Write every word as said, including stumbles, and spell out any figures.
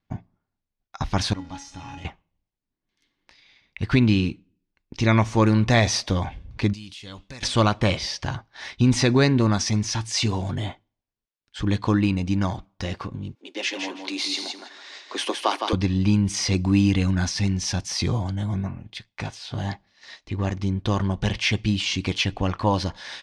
a farselo bastare. E quindi tirano fuori un testo che dice: ho perso la testa inseguendo una sensazione sulle colline di notte. Mi, mi piace moltissimo questo fatto dell'inseguire una sensazione. Oh, no, che cazzo è? Ti guardi intorno, percepisci che c'è qualcosa,